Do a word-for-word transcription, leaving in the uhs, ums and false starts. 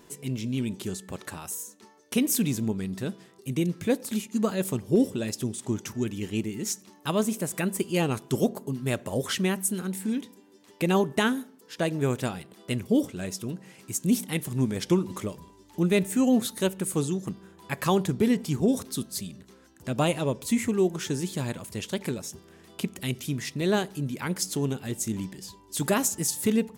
Engineering Kiosk Podcasts. Kennst du diese Momente, in denen plötzlich überall von Hochleistungskultur die Rede ist, aber sich das Ganze eher nach Druck und mehr Bauchschmerzen anfühlt? Genau da steigen wir heute ein, denn Hochleistung ist nicht einfach nur mehr Stundenkloppen. Und wenn Führungskräfte versuchen, Accountability hochzuziehen, dabei aber psychologische Sicherheit auf der Strecke lassen, kippt ein Team schneller in die Angstzone, als sie lieb ist. Zu Gast ist Philipp